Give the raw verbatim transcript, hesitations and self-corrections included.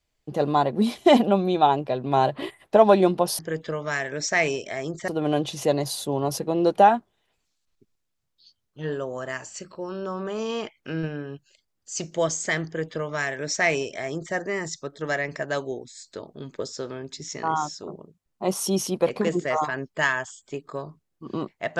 al mare, qui non mi manca il mare, però voglio un posto Potrei trovare, lo sai, eh, in dove non ci sia nessuno. Secondo te? Allora, secondo me, mm, si può sempre trovare, lo sai, eh, in Sardegna si può trovare anche ad agosto, un posto dove non ci sia Esatto. nessuno. Eh sì, sì, per E quello. questo è fantastico. Mm, mm. È